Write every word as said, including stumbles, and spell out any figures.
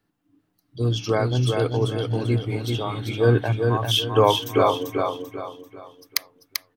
Those dragons were originally based on real and masked dog flower.